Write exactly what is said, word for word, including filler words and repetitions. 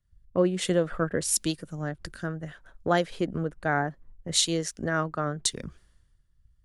Oh, you should have heard her speak of the life to come, the life hidden with God that she is now gone to.